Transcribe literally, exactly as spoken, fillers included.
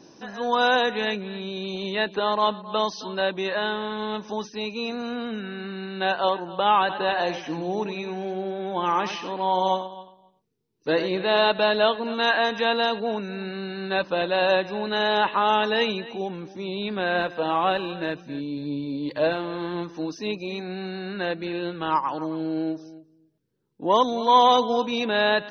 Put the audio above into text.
أزواجا يتربصن بأنفسهن أربعة أشهر وعشرا فإذا بلغن أجلهن فلا جناح عليكم فيما فعلن في أنفسهن بالمعروف والله بما